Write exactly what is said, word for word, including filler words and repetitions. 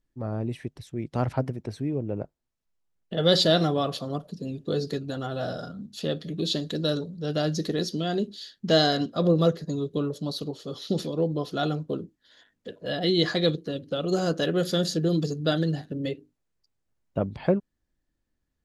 معليش في التسويق، تعرف حد في التسويق ولا لا؟ يا باشا انا بعرف ماركتنج كويس جدا، على في ابلكيشن كده، ده ده عايز ذكر اسمه يعني. ده ابو الماركتنج كله في مصر وفي, وفي اوروبا وفي العالم كله. اي حاجه بت- بتعرضها تقريبا في نفس اليوم بتتباع منها كميه. طب حلو.